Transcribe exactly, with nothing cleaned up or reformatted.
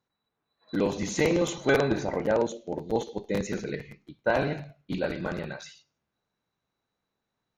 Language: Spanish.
Los diseños fueron desarrollados por dos potencias del eje: Italia y la Alemania nazi.